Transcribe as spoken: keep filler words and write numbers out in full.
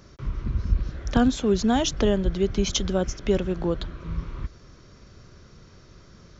танцуй знаешь тренды две тысячи двадцать первый год